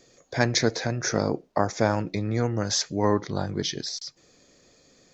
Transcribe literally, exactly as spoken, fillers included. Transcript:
Panchatantra are found in numerous world languages.